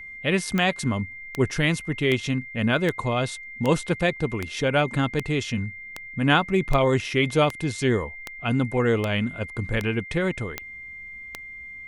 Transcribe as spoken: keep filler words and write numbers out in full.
at its maximum, where transportation and other costs most effectively shut out competition, monopoly power shades off to zero on the borderline of competitive territory.